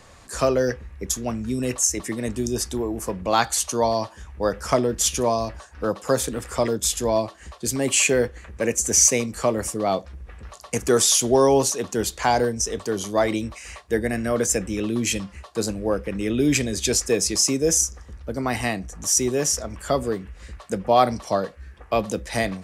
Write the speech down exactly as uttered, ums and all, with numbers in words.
color. It's one unit. If you're going to do this, do it with a black straw or a colored straw or a person of colored straw. Just make sure that it's the same color throughout. If there's swirls, if there's patterns, if there's writing, they're going to notice that the illusion doesn't work. And the illusion is just this. You see this? Look at my hand. You see this? I'm covering the bottom part of the pen